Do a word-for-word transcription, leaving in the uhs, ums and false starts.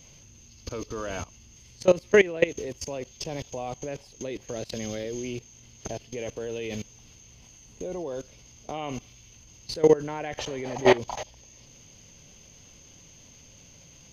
poker out. So it's pretty late. It's like ten o'clock. That's late for us anyway. We have to get up early and go to work. Um, so we're not actually going to do